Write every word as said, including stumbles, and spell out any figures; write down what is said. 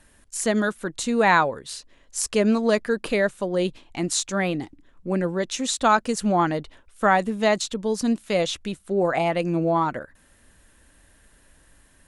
Simmer for two hours. Skim the liquor carefully and strain it. When a richer stock is wanted, fry the vegetables and fish before adding the water.